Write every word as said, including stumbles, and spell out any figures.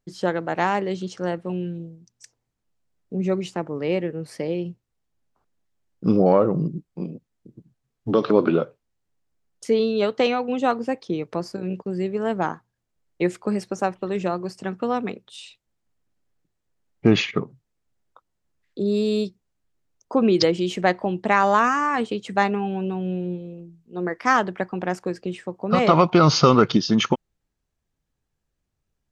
A gente joga baralho, a gente leva um, um jogo de tabuleiro, não sei. Um War, um, um banco imobiliário. Sim, eu tenho alguns jogos aqui, eu posso inclusive levar. Eu fico responsável pelos jogos tranquilamente. Fechou. E comida, a gente vai comprar lá, a gente vai num, num, no mercado pra comprar as coisas que a gente for Eu comer? tava pensando aqui, se a gente